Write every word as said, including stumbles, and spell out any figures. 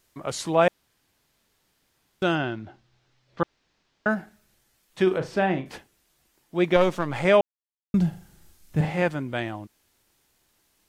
a slave son, from a sinner to a saint. We go from hell bound to heaven bound.